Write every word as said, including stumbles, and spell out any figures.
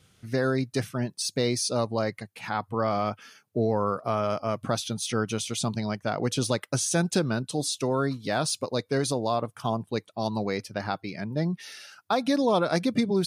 very different space of like a Capra or a, a Preston Sturgis or something like that, which is like a sentimental story, yes, but like there's a lot of conflict on the way to the happy ending. I get a lot of, I get people who